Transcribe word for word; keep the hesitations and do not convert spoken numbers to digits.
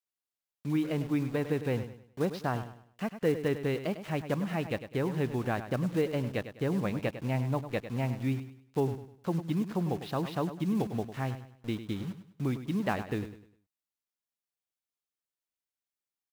Nguyen Quyên pê vê vê en, website h t t p s hai chấm hai gạch chéo hebora chấm v n gạch chéo ngoãn gạch ngang ngọc gạch ngang duy, phone không chín không một sáu sáu chín một một hai, địa chỉ mười chín Đại Từ.